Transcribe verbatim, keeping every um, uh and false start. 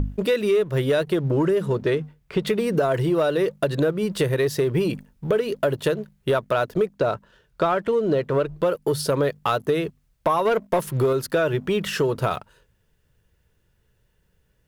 उनके लिए भैया के बूढ़े होते, खिचड़ी दाढ़ी वाले अजनबी चेहरे से भी बड़ी अड़चन या प्राथमिकता कार्टून नेटवर्क पर उस समय आते पावर पफ गर्ल्स का रिपीट शो था।